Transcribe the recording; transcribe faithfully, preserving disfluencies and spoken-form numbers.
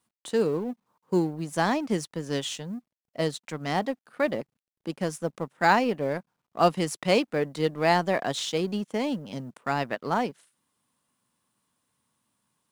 two, who resigned his position as dramatic critic because the proprietor of his paper did rather a shady thing in private life.